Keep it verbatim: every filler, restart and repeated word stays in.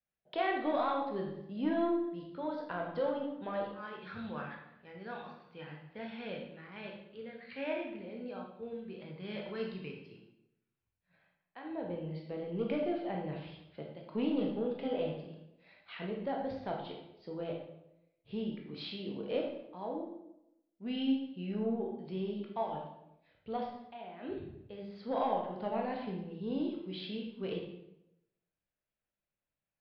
Can't go out with you because I'm doing my my homework. يعني لم أستطيع الذهاب معك إلى الخارج لأني أقوم بأداء واجباتي. أما بالنسبة للنيجاتيف النفي فالتكوين يكون كالآتي. هنبدأ بالسبجكت سواء he و she و it أو we you they I plus am is و are، وطبعا عارفين ان he و she و it.